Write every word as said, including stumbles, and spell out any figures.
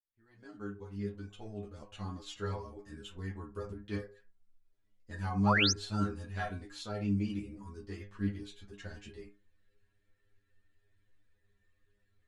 He remembered what he had been told about Tom Ostrello and his wayward brother Dick, and how mother and son had had an exciting meeting on the day previous to the tragedy.